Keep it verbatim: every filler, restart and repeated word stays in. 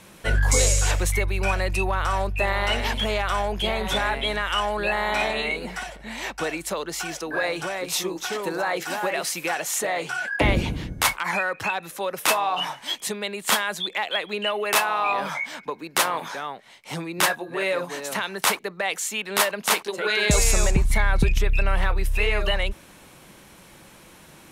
and quit, but still we wanna do our own thing, play our own game, drive in our own lane. But he told us he's the way, the truth, the life. What else you gotta say? Hey, I heard pride before the fall. Too many times we act like we know it all, but we don't, and we never will. It's time to take the back seat and let them take the wheel. So many times we're dripping on how we feel. That ain't